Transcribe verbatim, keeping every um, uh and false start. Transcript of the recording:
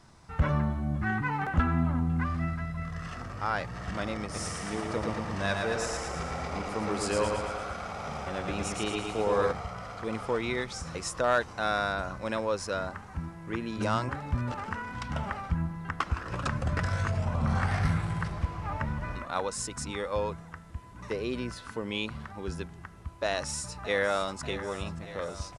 Hi, my name is Milton Neves. I'm from Brazil, and I've been skating for twenty-four years. I started uh, when I was uh, really young. I was six years old. The eighties for me was the best era on skateboarding because